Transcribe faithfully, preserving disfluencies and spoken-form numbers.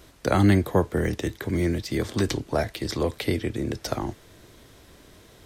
The unincorporated community of Little Black is located in the town.